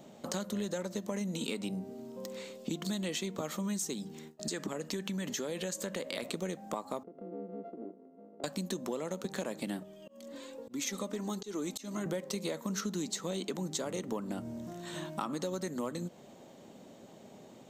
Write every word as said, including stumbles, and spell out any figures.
মাথা তুলে দাঁড়াতে পারেননি এদিন। হিটম্যানের সেই পারফরমেন্সেই যে ভারতীয় টিমের জয়ের রাস্তাটা একেবারে পাকা তা কিন্তু বলার অপেক্ষা রাখে না। বিশ্বকাপের মঞ্চে রোহিত শর্মার ব্যাট থেকে এখন শুধুই ছয় এবং চারের বন্যা। আহমেদাবাদের নরেন্দ্র